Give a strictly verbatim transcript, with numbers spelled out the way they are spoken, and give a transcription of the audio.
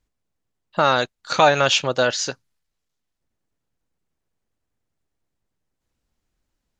Ha, kaynaşma dersi.